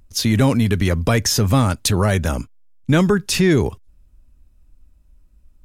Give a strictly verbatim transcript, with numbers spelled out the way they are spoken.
so you don't need to be a bike savant to ride them. Number two,